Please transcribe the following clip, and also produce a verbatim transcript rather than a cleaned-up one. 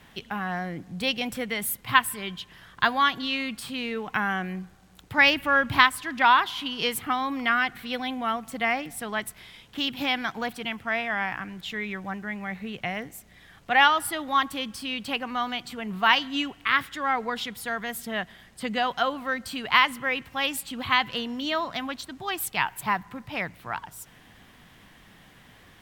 uh, dig into this passage, I want you to um, pray for Pastor Josh. He is home not feeling well today, so let's keep him lifted in prayer. I'm sure you're wondering where he is. But I also wanted to take a moment to invite you after our worship service to, to go over to Asbury Place to have a meal in which the Boy Scouts have prepared for us.